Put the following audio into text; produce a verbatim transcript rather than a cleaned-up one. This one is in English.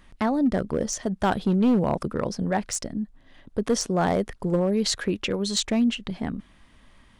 Alan Douglas had thought he knew all the girls in Rexton, but this lithe, glorious creature was a stranger to him.